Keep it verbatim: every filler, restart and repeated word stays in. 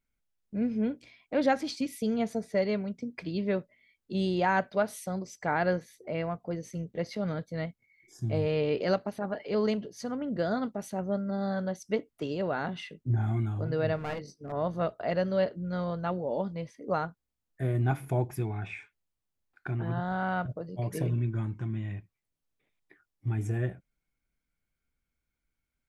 Uhum. Eu já assisti, sim, essa série é muito incrível. E a atuação dos caras é uma coisa assim impressionante, né? Sim. É, ela passava, eu lembro, se eu não me engano, passava na, no S B T, eu acho, Não, quando eu não. era mais nova, era no, no- na Warner, sei lá. É na Fox, eu acho. Canal da Ah, pode Fox, se eu não crer. me engano, também é. Mas é.